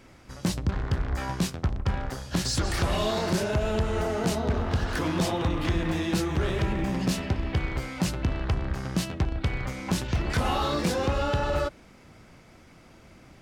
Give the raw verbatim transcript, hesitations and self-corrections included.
So call girl, come on and give me a ring. Call girl.